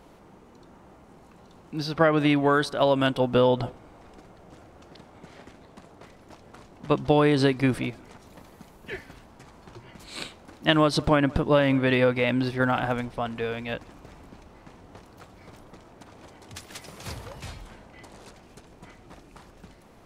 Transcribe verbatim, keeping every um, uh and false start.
This is probably the worst elemental build. But boy is it goofy. And what's the point of playing video games if you're not having fun doing it?